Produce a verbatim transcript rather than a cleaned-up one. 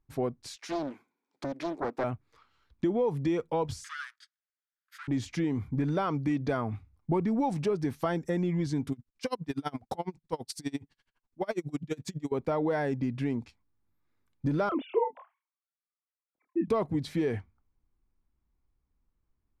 for stream to drink water. The wolf dey upside the stream, the lamb dey down. But the wolf just dey find any reason to chop the lamb, come talk say, why you go dirty the water where I dey drink? The lamb talk with fear.